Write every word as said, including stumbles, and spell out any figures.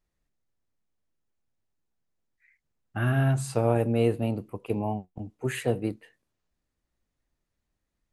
Ah, só é mesmo, hein, do Pokémon. Puxa vida.